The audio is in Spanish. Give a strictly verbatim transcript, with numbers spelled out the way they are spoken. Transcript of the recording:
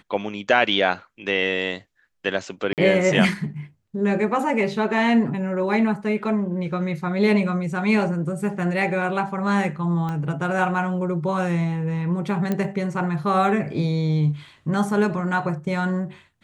comunitaria de, de la Eh, supervivencia. lo que pasa es que yo acá en, en Uruguay no estoy con, ni con mi familia ni con mis amigos, entonces tendría que ver la forma de como de tratar de armar un grupo de, de muchas mentes piensan mejor y no solo por una cuestión